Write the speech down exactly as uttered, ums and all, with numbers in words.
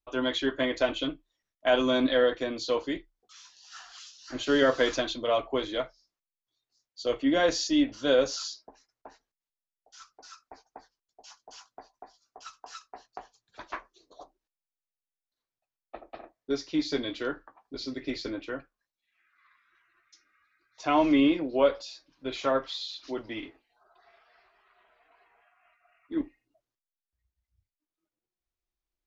there, make sure you're paying attention. Adeline, Eric, and Sophie. I'm sure you are paying attention, but I'll quiz you. So if you guys see this, this key signature, this is the key signature. Tell me what the sharps would be. You.